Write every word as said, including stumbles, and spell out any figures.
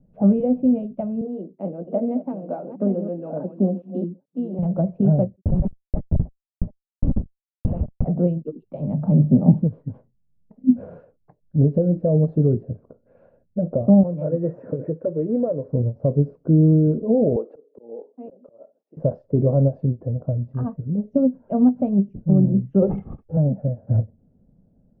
飛び出しないために、あの、旦那さんがどんどんどんどん課金していって、なんか生活のアドエンドみたいな感じの。めちゃめちゃ面白いじゃないですか。なんか、あれですよね、多分今のそのサブスクをちょっと、なんか、示唆してる話みたいな感じですよね。そう、まさにそうです。うん、はいはいはい。